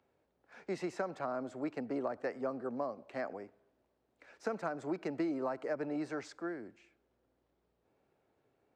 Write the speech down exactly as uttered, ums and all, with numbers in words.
You see, sometimes we can be like that younger monk, can't we? Sometimes we can be like Ebenezer Scrooge.